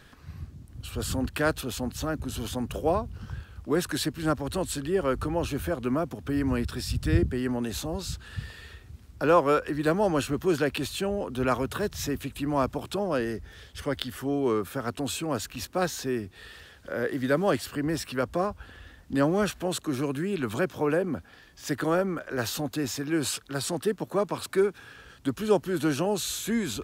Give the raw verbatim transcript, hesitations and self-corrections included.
soixante-quatre, soixante-cinq ou soixante-trois? Ou est-ce que c'est plus important de se dire euh, comment je vais faire demain pour payer mon électricité, payer mon essence? Alors euh, évidemment, moi je me pose la question de la retraite, c'est effectivement important et je crois qu'il faut euh, faire attention à ce qui se passe et euh, évidemment exprimer ce qui ne va pas. Néanmoins, je pense qu'aujourd'hui, le vrai problème, c'est quand même la santé. C'est la santé, pourquoi? Parce que de plus en plus de gens s'usent